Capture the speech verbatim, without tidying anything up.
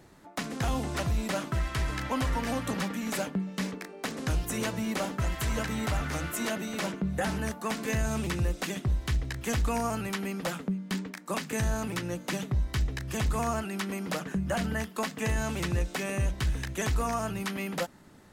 Au Habiba, ono komoto mobiza. Anti Habiba, Anti Habiba, Anti Habiba. Dane koke amineke, keko animimba. Koke amineke, keko animimba. Dane koke amineke, keko animimba.